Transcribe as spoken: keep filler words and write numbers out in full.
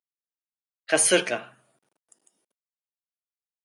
Kasırga…